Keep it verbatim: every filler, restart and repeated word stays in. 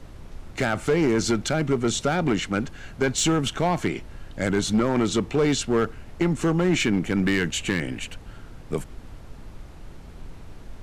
Cafe is a type of establishment that serves coffee and is known as a place where information can be exchanged.